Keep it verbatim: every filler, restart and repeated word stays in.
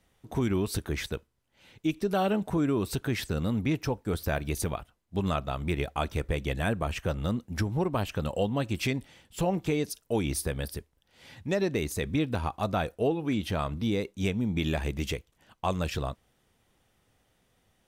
Kuyruğu sıkıştı. İktidarın kuyruğu sıkıştığının birçok göstergesi var. Bunlardan biri A K P Genel Başkanı'nın Cumhurbaşkanı olmak için son kez oy istemesi. Neredeyse bir daha aday olmayacağım diye yemin billah edecek. Anlaşılan